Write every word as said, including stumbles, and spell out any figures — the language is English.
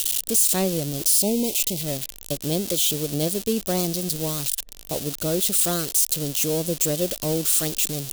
This failure meant so much to her. It meant that she would never be Brandon's wife, but would go to France to endure the dreaded old Frenchman.